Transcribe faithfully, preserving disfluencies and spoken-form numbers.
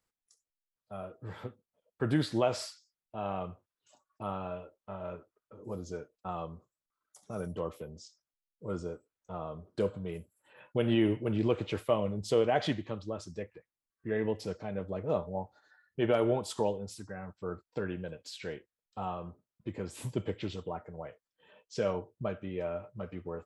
uh, produce less, um, uh, uh, what is it? Um, not endorphins, what is it? Um, dopamine, when you, when you look at your phone. And so it actually becomes less addicting. You're able to kind of like, oh, well, maybe I won't scroll Instagram for thirty minutes straight um, because the pictures are black and white. So might be, uh, might be worth